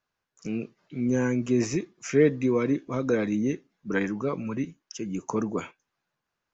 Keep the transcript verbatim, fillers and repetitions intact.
Nyangezi Fred wari uhagarariye Bralirwa muri icyo gikorwa.